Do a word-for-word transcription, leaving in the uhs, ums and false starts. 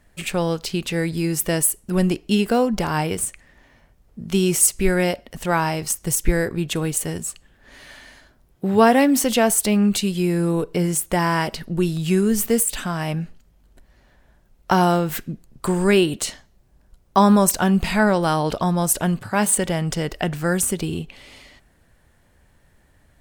spiritual teacher used this. When the ego dies, the spirit thrives, the spirit rejoices. What I'm suggesting to you is that we use this time of great, almost unparalleled, almost unprecedented adversity